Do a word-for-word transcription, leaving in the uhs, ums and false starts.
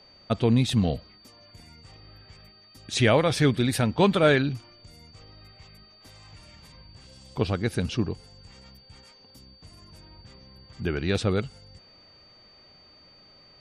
atonismo. Si ahora se utilizan contra él, cosa que censuro, debería saber